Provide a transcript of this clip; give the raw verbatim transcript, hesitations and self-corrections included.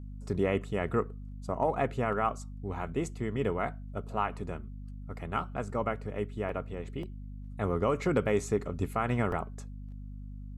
to the A P I group. So all A P I routes will have these two middleware applied to them. Okay, now let's go back to A P I dot P H P and we'll go through the basic of defining a route.